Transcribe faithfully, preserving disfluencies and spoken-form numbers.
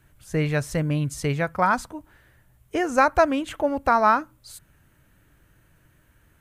seja semente, seja clássico, exatamente como está lá,